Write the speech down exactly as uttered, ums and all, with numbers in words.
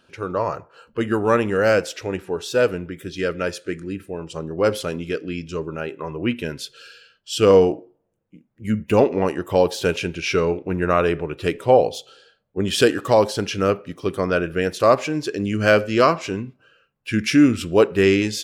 turned on, but you're running your ads twenty-four seven because you have nice big lead forms on your website and you get leads overnight and on the weekends. So you don't want your call extension to show when you're not able to take calls. When you set your call extension up, you click on that advanced options and you have the option to choose what days